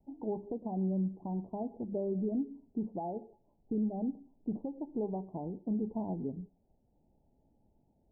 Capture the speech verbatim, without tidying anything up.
Großbritannien, Frankreich, Belgien, die Schweiz, Finnland, die Tschechoslowakei und Italien.